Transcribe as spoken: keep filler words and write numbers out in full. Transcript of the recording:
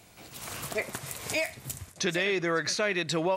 Here, here. Today, they're excited to welcome